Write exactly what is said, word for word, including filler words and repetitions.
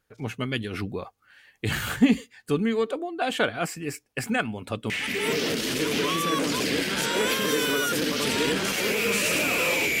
most már megy a zsuga. Tudod, mi volt a mondása rá? Azt, hogy ezt, ezt nem mondhatom.